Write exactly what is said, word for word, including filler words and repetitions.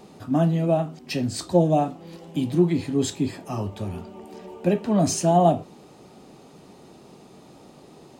Hmanjeva, Čenskova i drugih ruskih autora. Prepuna sala